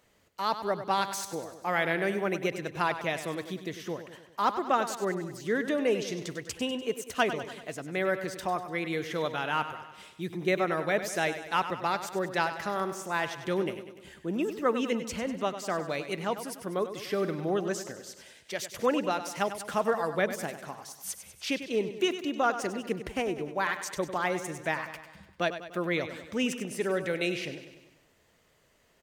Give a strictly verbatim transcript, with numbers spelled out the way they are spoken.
Opera Box Score. All right, I know you want to get to the podcast, so I'm going to keep this short. Opera Box Score needs your donation to retain its title as America's talk radio show about opera. You can give on our website, opera box score dot com slash donate. When you throw even ten bucks our way, it helps us promote the show to more listeners. Just twenty bucks helps cover our website costs. Chip in fifty bucks and we can pay to wax Tobias's back. But for real, please consider a donation.